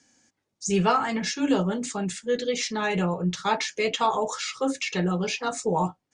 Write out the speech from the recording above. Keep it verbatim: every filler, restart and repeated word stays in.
Sie war eine Schülerin von Friedrich Schneider und trat später auch schriftstellerisch hervor.